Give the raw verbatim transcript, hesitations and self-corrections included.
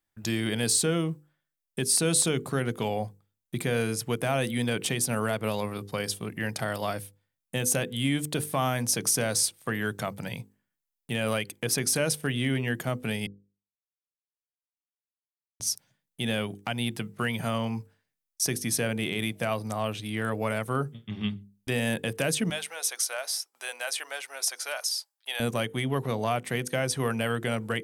do. And it's so, it's so, so critical because without it, you end up chasing a rabbit all over the place for your entire life. And it's that you've defined success for your company. You know, like if success for you and your company, you know, I need to bring home sixty, seventy, eighty thousand dollars a year or whatever. Mm-hmm. Then if that's your measurement of success, then that's your measurement of success. You know, like we work with a lot of trades guys who are never going to break